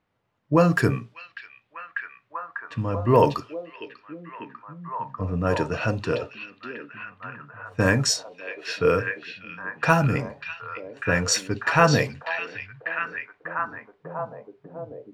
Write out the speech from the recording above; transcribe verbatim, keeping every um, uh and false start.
Welcome to my blog on the Night of the Hunter. Thanks for coming. Thanks for coming.